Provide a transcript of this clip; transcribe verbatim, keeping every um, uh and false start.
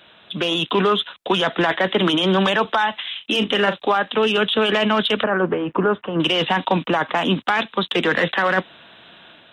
vehículos cuya placa termine en número par y entre las cuatro y ocho de la noche para los vehículos que ingresan con placa impar. Posterior a esta hora